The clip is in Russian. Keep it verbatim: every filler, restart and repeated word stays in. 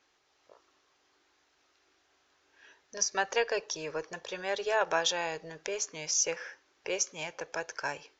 ну смотря какие вот например я обожаю одну песню из всех песни это под кай